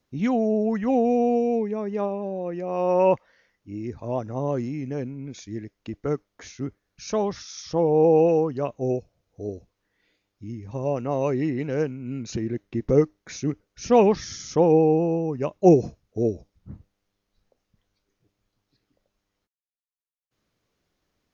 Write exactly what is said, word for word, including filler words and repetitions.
Juu, juu, ja, ja, ja. Ihanainen silkkipöksy, sosso ja oho. Ihanainen silkkipöksy, sosso ja oho.